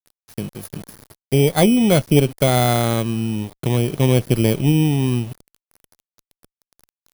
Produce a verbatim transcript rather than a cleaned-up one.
Eh, hay una cierta, mm, ¿cómo, cómo decirle? Un,